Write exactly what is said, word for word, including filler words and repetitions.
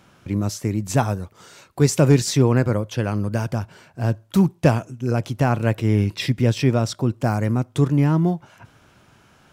rimasterizzato. Questa versione però ce l'hanno data uh, tutta la chitarra che ci piaceva ascoltare, ma torniamo